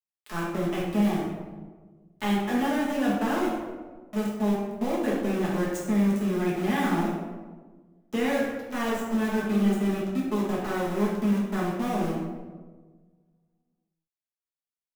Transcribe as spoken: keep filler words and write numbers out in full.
happen again. And another thing about this whole COVID thing that we're experiencing right now, there has never been as many people that are working from home